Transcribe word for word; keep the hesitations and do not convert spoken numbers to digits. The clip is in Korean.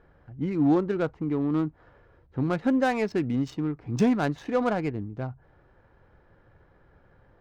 이 의원들 같은 경우는 정말 현장에서 민심을 굉장히 많이 수렴을 하게 됩니다.